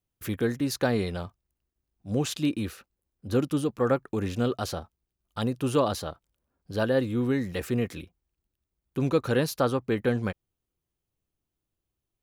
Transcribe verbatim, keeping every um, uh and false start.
Difficulties कांय येयना. Mostly if, जर तुजो प्रॉडक्ट ओरिजिनल आसा, आनी तुजो आसा, जाल्यार यू विल डॅफिनेटली, तुमकां खरेंच ताचो पेटंट मेळ